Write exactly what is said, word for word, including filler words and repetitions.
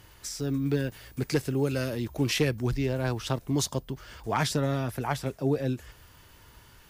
مثلث الولا يكون شاب وهذه راهو شرط مسقط وعشرة في العشرة الأوائل